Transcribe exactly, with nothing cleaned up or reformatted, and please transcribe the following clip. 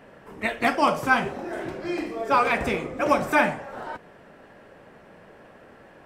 That, that boy the same. That's all I gotta tell you. That boy the same.